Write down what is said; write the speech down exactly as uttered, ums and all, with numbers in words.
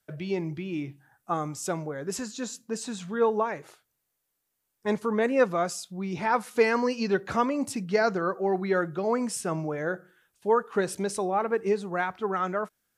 a B and B um, somewhere. This is just, this is real life. And for many of us, we have family either coming together or we are going somewhere for Christmas. A lot of it is wrapped around our